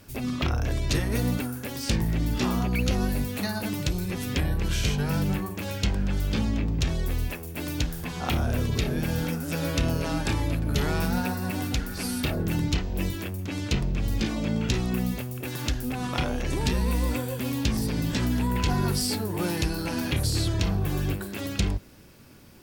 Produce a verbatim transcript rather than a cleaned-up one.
My days are like an evening shadow. I wither like grass. My days pass away like smoke.